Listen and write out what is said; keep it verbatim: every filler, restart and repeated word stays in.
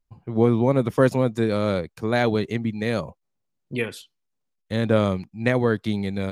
was one of the first ones to uh, collab with N B Nail. Yes. And um, networking and uh,